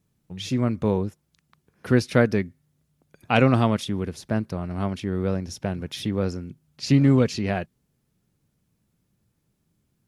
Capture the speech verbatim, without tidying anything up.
She won both. Chris tried to, I don't know how much you would have spent on or how much you were willing to spend, but she wasn't, she knew what she had.